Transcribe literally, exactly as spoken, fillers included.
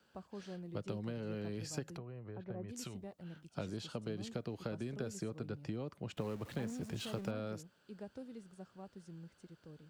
ואתה אומר, יש סקטורים ויש להם ייצוג. אז יש לך בלשכת עורכי הדין תעשיות הדתיות, כמו שאתה רואה בכנסת, יש לך את ה...